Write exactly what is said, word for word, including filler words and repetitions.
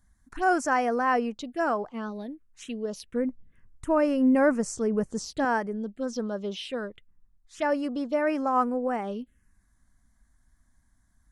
"Suppose I allow you to go, Alan," she whispered, toying nervously with the stud in the bosom of his shirt. "Shall you be very long away?"